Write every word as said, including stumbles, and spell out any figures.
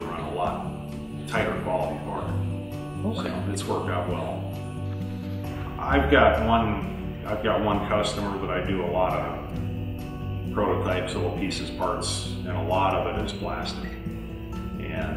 run a lot tighter quality part. Okay. So it's worked out well. I've got one, I've got one customer that I do a lot of prototypes, little pieces, parts, and a lot of it is plastic. And